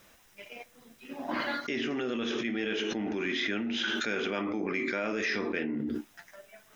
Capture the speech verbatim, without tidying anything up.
És una de les primeres composicions que es van publicar de Chopin.